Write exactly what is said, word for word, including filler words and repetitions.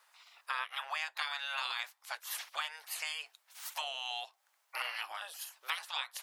Uh, and we're going live for twenty-four hours. That's right,